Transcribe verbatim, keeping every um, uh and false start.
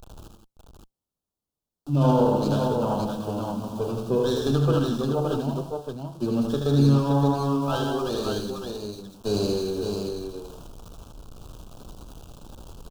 No, o sea, no, o sea, no, no, no conozco. Eso con el yo profe, ¿no? Profe, ¿no? Digamos que he tenido algo de, algo de, de